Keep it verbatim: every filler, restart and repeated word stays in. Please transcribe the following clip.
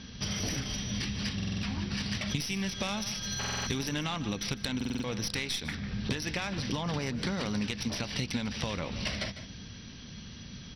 You seen this, boss? It was in an envelope slipped under the door of the station. There's a guy who's blown away a girl and he gets himself taken in a photo.